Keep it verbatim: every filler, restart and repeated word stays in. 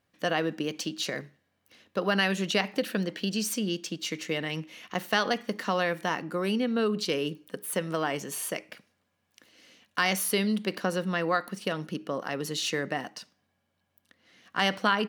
that I would be a teacher. But when I was rejected from the P G C E teacher training, I felt like the colour of that green emoji that symbolises sick. I assumed because of my work with young people, I was a sure bet. I applied